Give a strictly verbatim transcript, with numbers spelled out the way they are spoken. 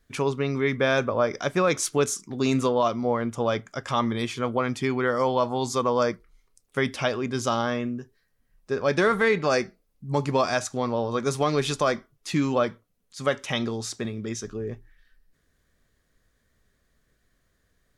controls being very bad, but like I feel like Splits leans a lot more into like a combination of one and two, where there are levels that are like very tightly designed. That, like they're very like Monkey Ball-esque one levels. Like this one was just like two like rectangles spinning basically.